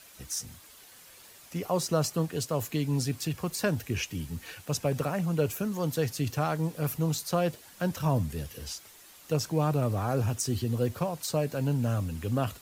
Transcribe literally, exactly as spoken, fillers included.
setzen. Die Auslastung ist auf gegen siebzig Prozent gestiegen, was bei dreihundertfünfundsechzig Tagen Öffnungszeit ein Traumwert ist. Das Guarda-Wal hat sich in Rekordzeit einen Namen gemacht